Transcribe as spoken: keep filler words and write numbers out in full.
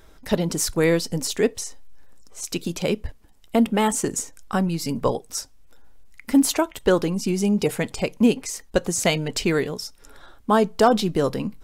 cut into squares and strips, sticky tape, and masses. I'm using bolts. Construct buildings using different techniques, but the same materials. My dodgy building